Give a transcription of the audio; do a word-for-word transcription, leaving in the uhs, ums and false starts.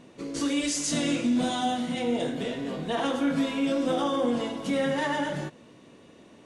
Please take my hand and you'll never be alone again.